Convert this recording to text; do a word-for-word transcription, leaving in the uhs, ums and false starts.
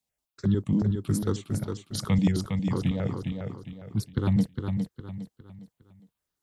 Sueño tú, sueño tú estás, tú estás escondido, escondido, fregado, fregado, fregado, esperando, esperando, esperando, esperando, esperando.